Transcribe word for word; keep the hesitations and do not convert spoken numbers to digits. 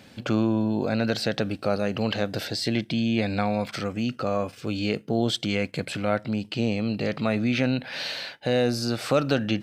to another setup because I don't have the facility, and now after a week of post A I capsule art me came that my vision has further